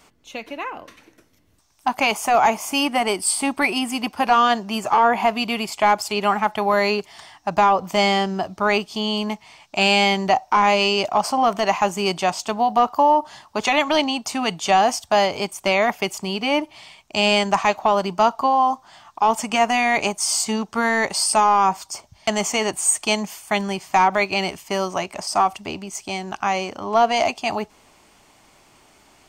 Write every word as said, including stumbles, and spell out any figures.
check it out. Okay, so I see that it's super easy to put on. These are heavy duty straps, so you don't have to worry about them breaking. And I also love that it has the adjustable buckle, which I didn't really need to adjust, but it's there if it's needed. And the high quality buckle. Altogether, it's super soft. And they say that's skin friendly fabric and it feels like a soft baby skin. I love it. I can't wait.